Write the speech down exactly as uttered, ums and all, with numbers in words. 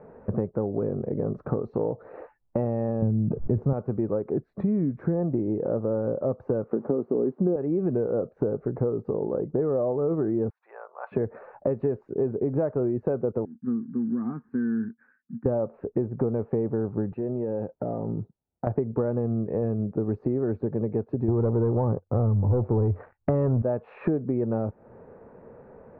I think they'll win against Coastal. And it's not to be like, it's too trendy of a upset for Coastal. It's not even an upset for Coastal. Like, they were all over E S P N last year. It just is exactly what you said, that the the, the roster depth is going to favor Virginia. Um, I think Brennan and the receivers are going to get to do whatever they want, um, hopefully. And that should be enough